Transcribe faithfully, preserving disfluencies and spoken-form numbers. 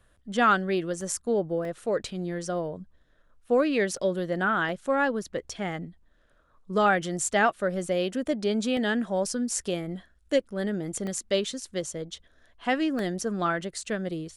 John Reed was a schoolboy of fourteen years old, four years older than I, for I was but ten. Large and stout for his age, with a dingy and unwholesome skin, thick lineaments in a spacious visage, heavy limbs and large extremities.